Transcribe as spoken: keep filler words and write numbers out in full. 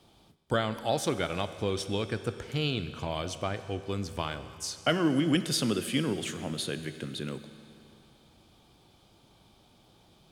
Brown also got an up-close look at the pain caused by Oakland's violence. I remember we went to some of the funerals for homicide victims in Oakland.